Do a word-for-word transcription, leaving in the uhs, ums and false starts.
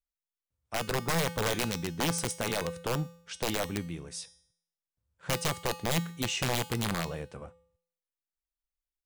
А другая половина беды состояла в том, что я влюбилась. Хотя в тот миг еще не понимала этого.